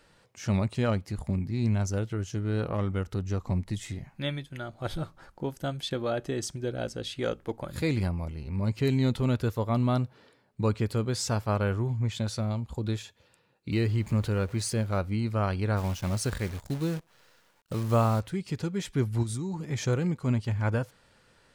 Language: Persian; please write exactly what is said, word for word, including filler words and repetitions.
شما که آیتی خوندی، نظرت راجع به آلبرتو جاکومتی چیه؟ نمیدونم، حالا گفتم شباهت اسمی داره ازش یاد بکنیم. خیلی هم عالی. مایکل نیوتن اتفاقا من با کتاب سفر روح میشناسم. خودش یه هیپنوتراپیست قوی و یه روانشناس خیلی خوبه و توی کتابش به وضوح اشاره میکنه که هدف